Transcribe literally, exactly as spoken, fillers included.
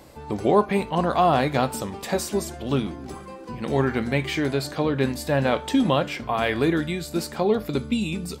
The war paint on her eye got some Teslas blue. In order to make sure this color didn't stand out too much, I later used this color for the beads